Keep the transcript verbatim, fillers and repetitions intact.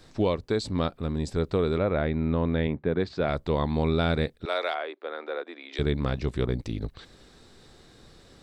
Fuertes, ma l'amministratore della RAI non è interessato a mollare la RAI per andare a dirigere il Maggio fiorentino.